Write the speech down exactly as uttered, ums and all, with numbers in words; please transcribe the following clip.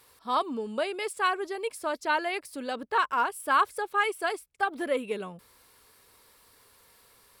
हम मुम्बईमे सार्वजनिक शौचालयक सुलभता आ साफ सफाई सँ स्तब्ध रहि गेलहुँ।